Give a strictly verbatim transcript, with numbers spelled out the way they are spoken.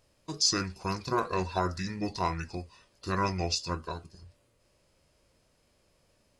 se encuentra el Jardín Botánico Terra Nostra Garden.